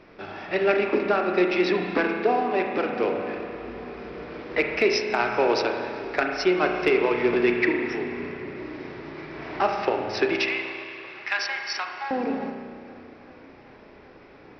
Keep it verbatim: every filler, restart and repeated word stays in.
E la ricordava che Gesù perdona e perdona. E che sta cosa che insieme a te voglio vedere più in fondo. Alfonso diceva che senza amore